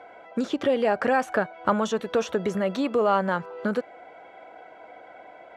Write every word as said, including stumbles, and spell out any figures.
Не хитрая ли окраска, а может и то, что без ноги была она, но до